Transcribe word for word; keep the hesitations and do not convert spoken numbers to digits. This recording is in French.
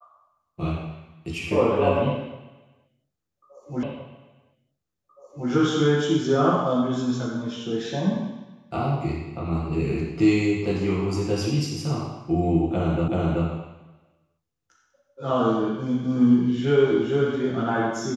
Ouais. Et tu fais Oh quoi là dans la là. vie? Je suis étudiant en business administration. Ah, ok, pas mal. Euh, t'es, t'as dit aux États-Unis, c'est ça? Ou au Canada? Euh, euh, euh, je, je vis en Haïti.